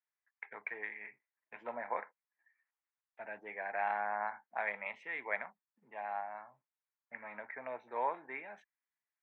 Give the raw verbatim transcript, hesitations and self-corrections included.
Creo que es lo mejor para llegar a, a Venecia y bueno, ya me imagino que unos dos días